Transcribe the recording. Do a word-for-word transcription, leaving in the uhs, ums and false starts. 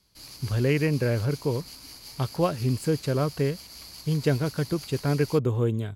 ᱵᱷᱟᱹᱞᱟᱹᱭ ᱨᱮᱱ ᱰᱨᱟᱭᱵᱷᱟᱨ ᱠᱚ ᱟᱠᱚᱣᱟᱜ ᱦᱤᱝᱥᱟᱹ ᱪᱟᱞᱟᱣᱛᱮ ᱤᱧ ᱡᱟᱸᱜᱟ ᱠᱟᱹᱴᱩᱵ ᱪᱮᱛᱟᱱ ᱨᱮᱠᱚ ᱫᱚᱦᱚᱧᱟ ᱾